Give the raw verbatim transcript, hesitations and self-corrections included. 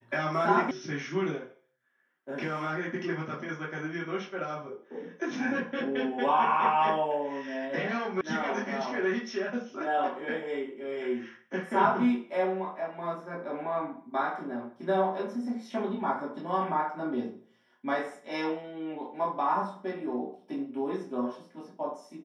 É a Magda, você jura? Que a Magda tem que levantar peso da academia, eu não esperava. Uau, né? É realmente não, academia não. diferente essa. Não, eu errei, eu errei. Sabe, é uma, é, uma, é uma máquina, que não, eu não sei se é que se chama de máquina, porque não é uma máquina mesmo. Mas é um, uma barra superior que tem dois ganchos que você pode se